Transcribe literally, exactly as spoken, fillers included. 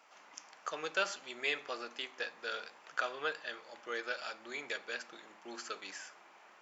Commuters remain positive that the government and operator are doing their best to improve service